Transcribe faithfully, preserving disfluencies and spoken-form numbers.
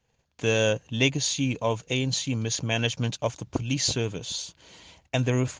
the legacy of A N C mismanagement of the police service and the